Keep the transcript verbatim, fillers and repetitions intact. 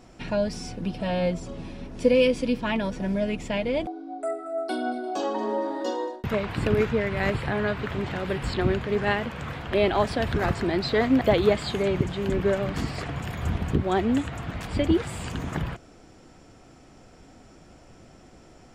house because today is city finals and I'm really excited. Okay, so we're here, guys. I don't know if you can tell, but it's snowing pretty bad. And also I forgot to mention that yesterday the junior girls won cities.